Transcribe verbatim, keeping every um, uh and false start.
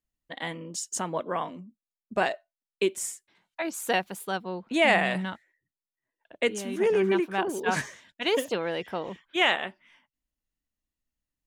and somewhat wrong, but it's very surface level. Yeah, not, it's yeah, really really cool. About stuff, but it is still really cool. Yeah,